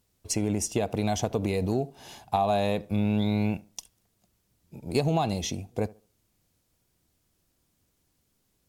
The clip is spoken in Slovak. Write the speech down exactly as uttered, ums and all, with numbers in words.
civilisti a prináša to biedu, ale mm, je humánnejší. Pre...